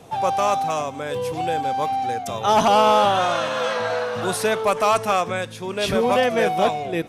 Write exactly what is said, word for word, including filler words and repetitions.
पता था मैं छूने में वक्त लेता हूँ, उसे पता था मैं छूने में वक्त लेता हूँ।